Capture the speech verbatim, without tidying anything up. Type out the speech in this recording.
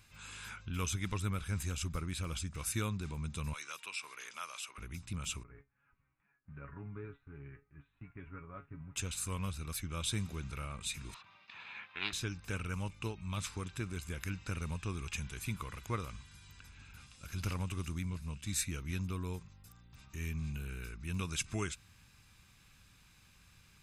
Los equipos de emergencia supervisan la situación. De momento no hay datos sobre nada, sobre víctimas, sobre derrumbes. Eh, sí que es verdad que en muchas zonas de la ciudad se encuentra sin luz. Es el terremoto más fuerte desde aquel terremoto del ochenta y cinco, ¿recuerdan? Aquel terremoto que tuvimos noticia viéndolo en, eh, viendo después